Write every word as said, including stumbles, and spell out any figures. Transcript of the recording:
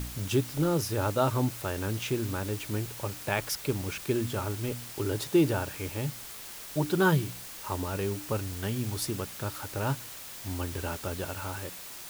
जितना ज़्यादा हम फाइनेंशियल मैनेजमेंट और टैक्स के मुश्किल जाल में उलझते जा रहे हैं, उतना ही हमारे ऊपर नई मुसीबत का खतरा मंडराता जा रहा है।